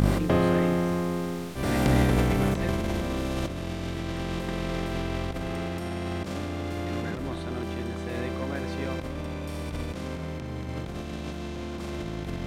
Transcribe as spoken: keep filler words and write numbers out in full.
cinco, seis, en una hermosa noche en el C D de Comercio.